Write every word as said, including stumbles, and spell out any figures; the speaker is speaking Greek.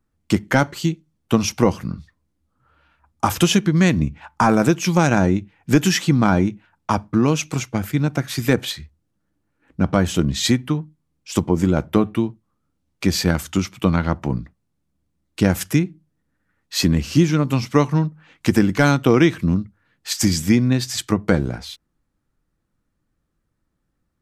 και κάποιοι τον σπρώχνουν. Αυτός επιμένει, αλλά δεν τους βαράει, δεν τους χυμάει, απλώς προσπαθεί να ταξιδέψει. Να πάει στο νησί του, στο ποδήλατό του και σε αυτούς που τον αγαπούν. Και αυτοί συνεχίζουν να τον σπρώχνουν και τελικά να το ρίχνουν στις δίνες της προπέλας.